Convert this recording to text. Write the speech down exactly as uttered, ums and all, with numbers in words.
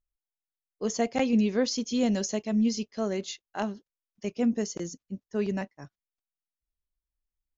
Osaka University and Osaka Music College have their campuses in Toyonaka.